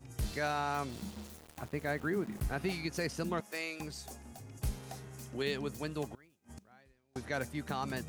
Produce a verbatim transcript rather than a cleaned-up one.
Um, I think I agree with you. I think you could say similar things with with Wendell Green, right? We've got a few comments